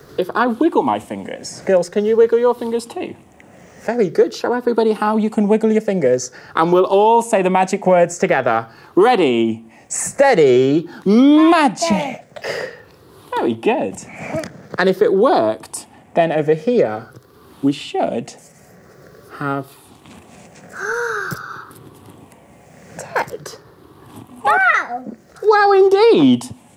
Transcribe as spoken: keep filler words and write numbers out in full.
If I wiggle my fingers, girls, can you wiggle your fingers too? Very good. Show everybody how you can wiggle your fingers. And we'll all say the magic words together. Ready, steady, magic. Very good. And if it worked, then over here, we should have... Ted. Wow. Wow, indeed.